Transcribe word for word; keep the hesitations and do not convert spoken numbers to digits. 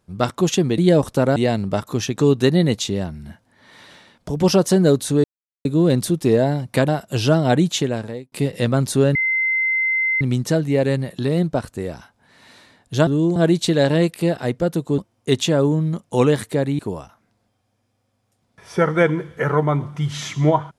Barkosen beria hortaradian, Barkoseko denen etxean. Proposatzen dautzuegu entzutea, kara Jean Aritxelarrek eman zuen mintzaldiaren lehen partea. Jean Aritxelarrek aipatuko etxaun olerkarikoa. Zer den erromantismoa?